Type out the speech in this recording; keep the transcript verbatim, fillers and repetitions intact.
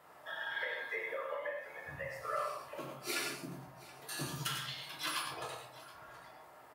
Maintain your momentum in the next round.